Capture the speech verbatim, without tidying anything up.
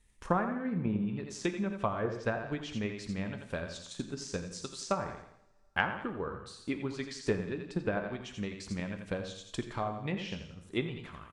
Primary meaning, it signifies that which makes manifest to the sense of sight. Afterwards, it was extended to that which makes manifest to cognition of any kind.